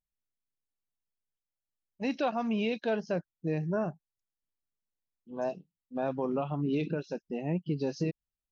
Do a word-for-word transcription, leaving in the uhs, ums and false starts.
नहीं तो हम ये कर सकते हैं ना। मैं मैं बोल रहा हूँ हम ये कर सकते हैं कि जैसे